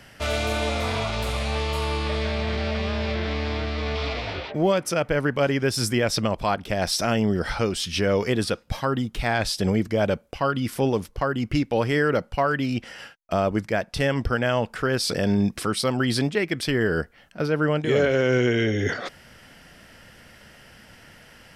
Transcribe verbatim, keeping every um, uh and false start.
What's up, everybody? This is the S M L Podcast. I am your host, Joe. It is a party cast, and we've got a party full of party people here to party. Uh, we've got Tim, Purnell, Chris, and for some reason, Jacob's here. How's everyone doing? Yay!